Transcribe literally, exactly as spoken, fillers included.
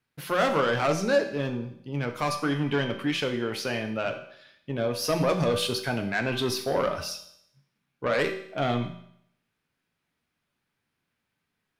Forever, hasn't it? And, you know, Casper, even during the pre-show, you were saying that, you know, some web host just kind of manages for us, right? Um,